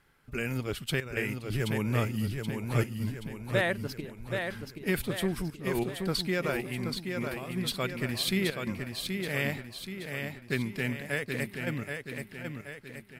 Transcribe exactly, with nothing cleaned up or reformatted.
blandede resultater af de her måneder i her måneder i Hvad er det der sker? Hvad er det der sker? Efter to tusind og otte der sker der en der sker der en radikalisering radikalisering af den den af Kreml